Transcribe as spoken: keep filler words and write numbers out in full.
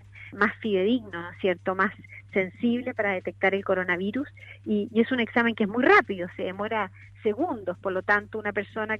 más fidedigno, ¿no es cierto?, más sensible para detectar el coronavirus, y, y es un examen que es muy rápido, se demora segundos, por lo tanto una persona